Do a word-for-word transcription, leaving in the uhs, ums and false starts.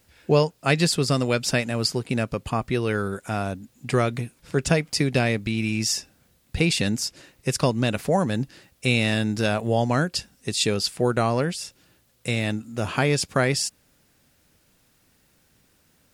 Well, I just was on the website and I was looking up a popular uh, drug for type two diabetes patients. It's called metformin, and uh, Walmart, it shows four dollars, and the highest price